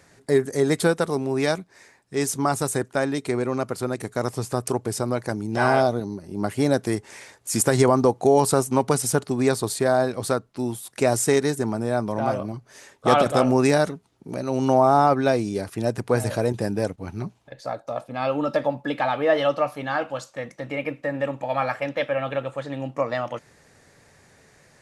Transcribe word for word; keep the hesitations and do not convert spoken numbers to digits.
El, el hecho de tartamudear es más aceptable que ver a una persona que a cada rato está tropezando al caminar. Claro. im- Imagínate, si estás llevando cosas, no puedes hacer tu vida social, o sea, tus quehaceres de manera normal, Claro, ¿no? Ya claro, claro. tartamudear, bueno, uno habla y al final te puedes dejar Eh, entender, pues, ¿no? exacto. Al final uno te complica la vida y el otro al final, pues te, te tiene que entender un poco más la gente, pero no creo que fuese ningún problema. Pues